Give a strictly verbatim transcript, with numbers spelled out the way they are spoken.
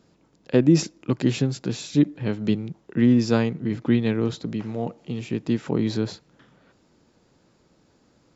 at these locations the strip have been redesigned with green arrows to be more intuitive for users